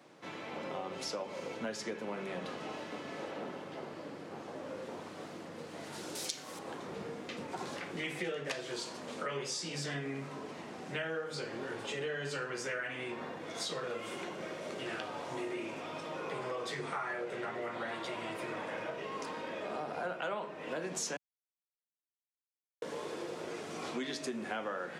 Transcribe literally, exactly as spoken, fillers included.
Um, so nice to get the win in the end. Do you feel like that's just early season nerves or, or jitters, or was there any sort of, you know, maybe being a little too high with the number one ranking, anything like that? Uh, I, I don't. I didn't say. We just didn't have our